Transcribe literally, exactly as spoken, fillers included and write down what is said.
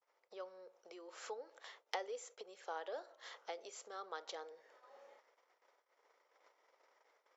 Yong Liu Fung, Alice Pennefather, and Ismail Marjan.